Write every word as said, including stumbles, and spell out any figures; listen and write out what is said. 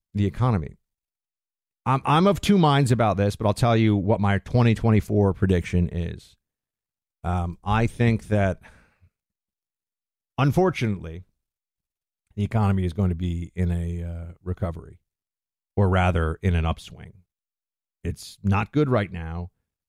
the economy. I'm, I'm of two minds about this, but I'll tell you what my twenty twenty-four prediction is. Um, I think that, unfortunately, the economy is going to be in a uh, recovery, or rather in an upswing. It's not good right now,